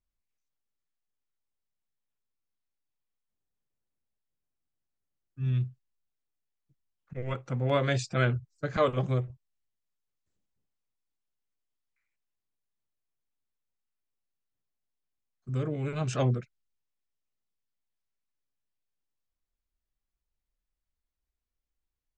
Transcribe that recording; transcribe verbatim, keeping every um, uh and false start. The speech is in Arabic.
مم. هو طب هو ماشي تمام، فاكهة ولا خضار؟ خضار ولونها مش أخضر.